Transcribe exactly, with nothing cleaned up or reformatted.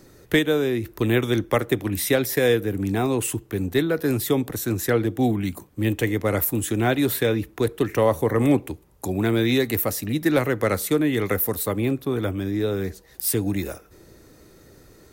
espera de disponer del parte policial se ha determinado suspender la atención presencial de público, mientras que para funcionarios se ha dispuesto el trabajo remoto, como una medida que facilite las reparaciones y el reforzamiento de las medidas de seguridad.